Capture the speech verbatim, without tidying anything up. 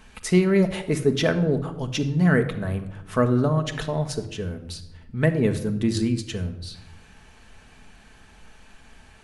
Bacteria is the general or generic name for a large class of germs, many of them disease germs.